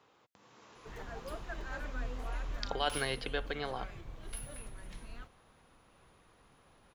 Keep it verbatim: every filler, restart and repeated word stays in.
Ладно, я тебя поняла.